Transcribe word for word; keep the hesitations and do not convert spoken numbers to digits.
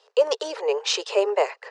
In the evening she came back.